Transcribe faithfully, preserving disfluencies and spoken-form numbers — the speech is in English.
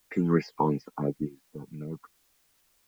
King response argues that no